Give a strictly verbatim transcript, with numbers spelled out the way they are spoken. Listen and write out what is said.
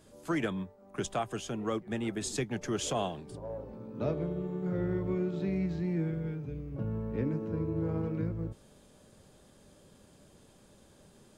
Freedom, Kristofferson wrote many of his signature songs. Loving her was easier than anything I'll ever